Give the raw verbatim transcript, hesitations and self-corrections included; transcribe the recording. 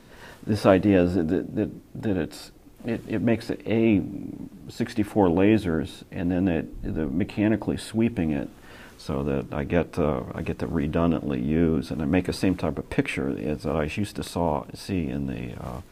this idea is that, that, that it's, it, it makes it a sixty-four lasers, and then it, the mechanically sweeping it so that I get, uh, I get to redundantly use, and I make the same type of picture as I used to saw, see in the, uh,